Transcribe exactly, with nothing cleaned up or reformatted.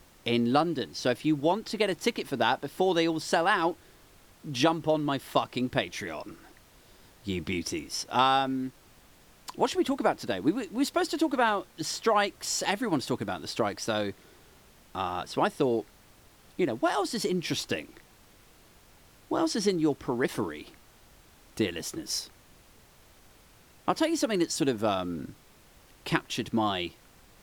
in London. So if you want to get a ticket for that before they all sell out, jump on my fucking Patreon, you beauties. Um, what should we talk about today? We, we, we were supposed to talk about the strikes. Everyone's talking about the strikes, though. Uh, so I thought, you know, what else is interesting? What else is in your periphery, dear listeners? I'll tell you something that sort of um, captured my